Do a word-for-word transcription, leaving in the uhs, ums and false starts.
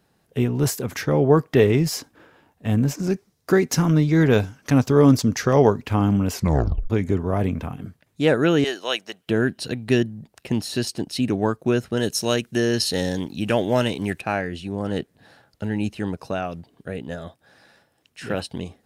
a list of trail work days, and this is a great time of the year to kind of throw in some trail work time when it's really good riding time. Yeah, it really is. Like, the dirt's a good consistency to work with when it's like this, and you don't want it in your tires. You want it underneath your McLeod right now. Trust yeah. me.